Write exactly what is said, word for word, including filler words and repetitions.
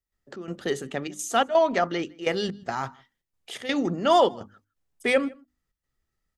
kundpriset kan vissa dagar bli elva kronor.